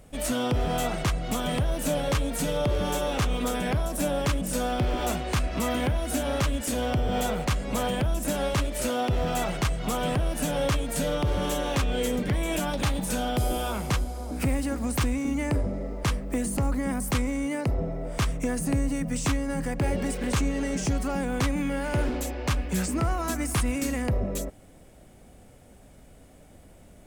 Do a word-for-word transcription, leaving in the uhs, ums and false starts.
Вечер в пустыне, песок не остынет. Я среди песчинок опять без причины ищу твое имя. Я снова бессилен.